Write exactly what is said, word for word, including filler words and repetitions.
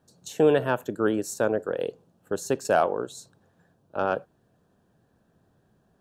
two and a half degrees centigrade for six hours. Uh,